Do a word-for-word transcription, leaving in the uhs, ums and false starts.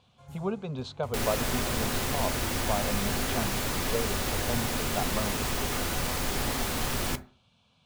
He would have been discovered by the people in his heart by any mischance of the jailers offended at that moment.